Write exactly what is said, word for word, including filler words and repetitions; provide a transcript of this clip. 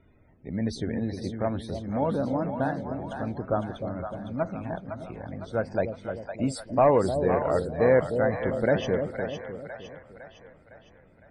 The Ministry of Industry promises more than one time it's going to come, it's going to come. Nothing happens here. I mean, it's just like these powers there are there trying to pressure, pressure, pressure.